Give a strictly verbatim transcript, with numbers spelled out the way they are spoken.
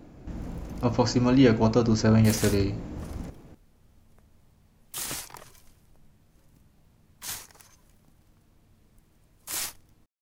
approximately a quarter to seven yesterday.